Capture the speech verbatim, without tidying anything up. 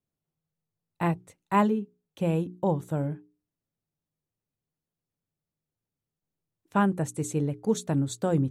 at Ali K. Author. Fantastisille kustannustoimittajille.